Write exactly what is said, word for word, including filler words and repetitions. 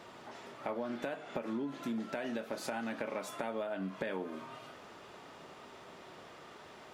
aguantat per l'últim tall de façana que restava en peu.